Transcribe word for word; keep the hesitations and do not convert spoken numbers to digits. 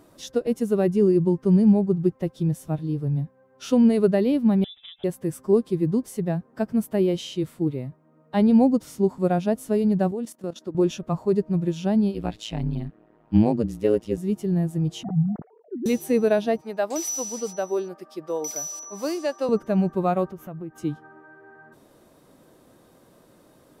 что эти заводилы и болтуны могут быть такими сварливыми. Шумные водолеи в момент протеста и склоки ведут себя, как настоящие фурии. Они могут вслух выражать свое недовольство, что больше походит на брюзжание и ворчание. Могут сделать язвительное замечание. Лица и выражать недовольство будут довольно-таки долго. Вы готовы к тому повороту событий?